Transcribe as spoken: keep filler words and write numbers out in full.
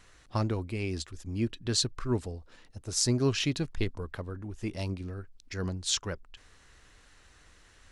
Hondo gazed with mute disapproval at the single sheet of paper covered with the angular German script.